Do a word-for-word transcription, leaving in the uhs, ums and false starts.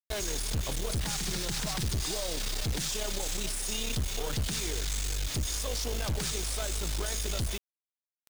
of what's happening across the globe and share what we see or hear. Social networking sites have granted us the